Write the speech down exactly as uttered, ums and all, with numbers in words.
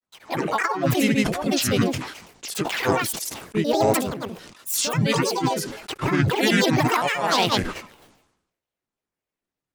All be pointing to Christ beyond some creative